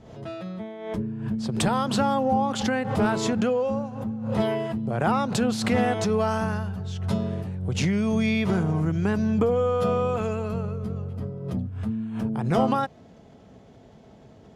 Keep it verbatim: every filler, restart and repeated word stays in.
Sometimes I walk straight past your door, but I'm too scared to ask, would you even remember? I know my